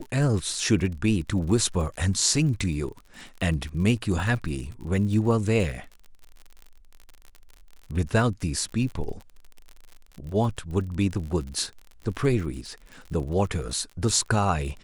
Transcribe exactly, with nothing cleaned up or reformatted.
else should it be to whisper and sing to you and make you happy when you are there? Without these people, what would be the woods, the prairies, the waters, the sky,